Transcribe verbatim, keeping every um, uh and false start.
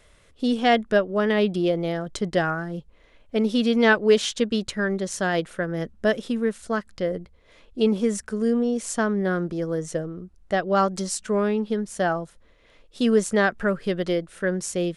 He had but one idea now, to die, and he did not wish to be turned aside from it, but he reflected, in his gloomy somnambulism, that while destroying himself, he was not prohibited from saving